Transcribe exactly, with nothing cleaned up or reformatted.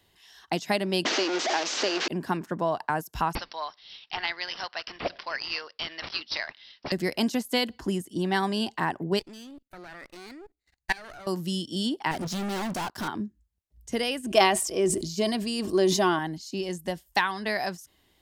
I try to make things as safe and comfortable as possible, and I really hope I can support you in the future. If you're interested, please email me at Whitney, the letter N, L O V E, at gmail dot com. Today's guest is Genevieve Lejeune. She is the founder of